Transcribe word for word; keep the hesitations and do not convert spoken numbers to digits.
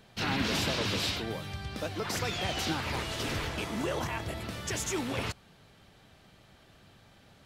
Time to settle the score. But looks like that's not happening. It will happen. Just you wait.